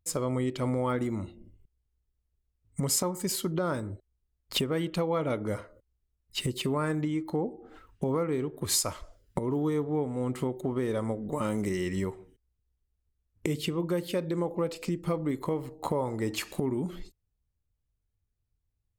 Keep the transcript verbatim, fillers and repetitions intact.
bamuyita mwalimu. Mu South Sudan kye bayita walaga kye kiwandiiko oba lwe lukusa oluweebwa omuntu okubeera mu ggwanga eryo. Ekibuga kya Democratic Republic of Congo ekikulu